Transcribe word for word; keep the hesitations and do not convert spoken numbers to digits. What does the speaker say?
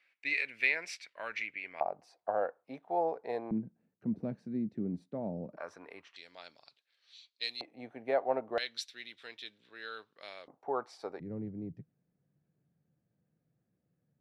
The advanced R G B mods are equal in complexity to install as an H D M I mod. And you, you could get one of Greg's three D printed rear uh, ports so that you don't even need to